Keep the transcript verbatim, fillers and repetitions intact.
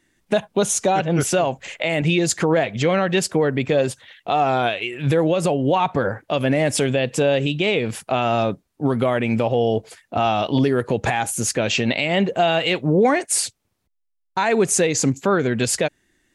That was Scott himself, and he is correct. Join our Discord because uh, there was a whopper of an answer that uh, he gave uh, regarding the whole uh, lyrical past discussion, and uh, it warrants, I would say, some further discussion.